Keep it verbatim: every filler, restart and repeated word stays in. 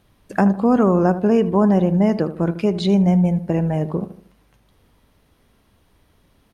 Ankoraŭ la plej bona rimedo, por ke ĝi ne min premegu.